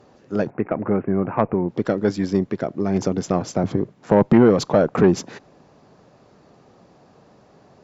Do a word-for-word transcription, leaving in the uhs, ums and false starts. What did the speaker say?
like pickup girls, you know, how to pick up girls using pickup lines, all this kind of stuff. It- For a period, it was quite a craze.